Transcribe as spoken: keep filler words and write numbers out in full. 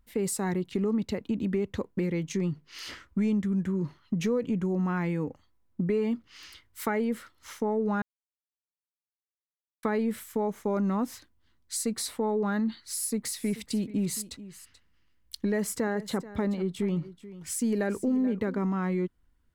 fesaare kilomita ɗiɗi be toɓɓere joyi. Windu ndu joɗi dow mayo be five four one five four four north six four one six fifty east. Lesta chappan e joyi. Silal ummi daga mayo